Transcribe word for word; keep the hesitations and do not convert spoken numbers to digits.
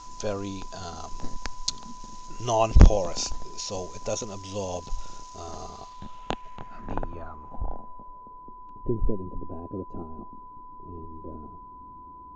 very um, non-porous, so it doesn't absorb uh, the um, thin set into the back of the tile, and uh,